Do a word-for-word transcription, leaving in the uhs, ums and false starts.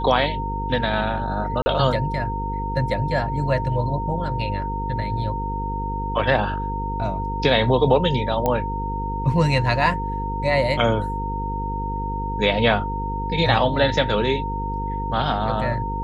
quái nên là nó đỡ hơn. Chuẩn chưa? Tin chuẩn chưa? Dưới quê tôi mua có bốn mươi lăm ngàn à, trên này nhiều. Ồ thế à? Ờ. Trên này mua có bốn mươi nghìn đâu ông ơi. bốn mươi ngàn thật á? Ghê vậy? Ừ. Rẻ nhờ. Thế khi nào ông lên xem thử đi. Mà hả? Ok.